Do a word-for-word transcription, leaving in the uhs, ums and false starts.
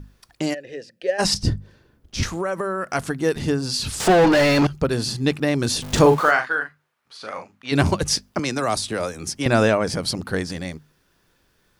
And his guest, Trevor, I forget his full name, but his nickname is Toe Cracker. So, you know, it's, I mean, they're Australians. You know, they always have some crazy name.